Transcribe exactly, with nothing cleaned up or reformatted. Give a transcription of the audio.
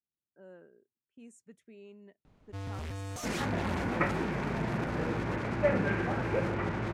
uh, piece between the chunks.